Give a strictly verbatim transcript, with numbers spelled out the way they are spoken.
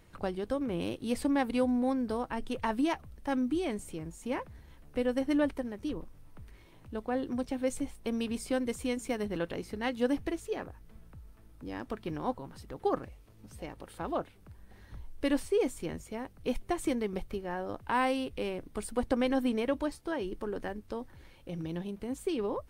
el cual yo tomé, y eso me abrió un mundo a que había también ciencia, pero desde lo alternativo, lo cual muchas veces en mi visión de ciencia desde lo tradicional yo despreciaba, ¿ya? Porque no, ¿cómo se te ocurre? O sea, por favor. Pero sí es ciencia, está siendo investigado, hay, eh, por supuesto, menos dinero puesto ahí, por lo tanto, es menos intensivo,